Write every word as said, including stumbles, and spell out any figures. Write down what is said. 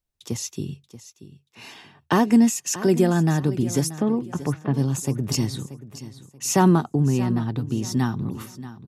štěstí. Agnes sklidila nádobí ze stolu a postavila se k dřezu. Sama umyje nádobí z námluv.